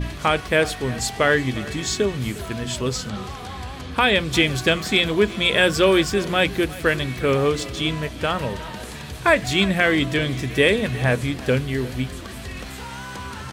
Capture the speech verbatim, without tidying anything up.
Podcast will inspire you to do so when you finish listening. Hi, I'm James Dempsey, and with me, as always, is my good friend and co-host, Gene McDonald. Hi, Gene. How are you doing today, and have you done your week?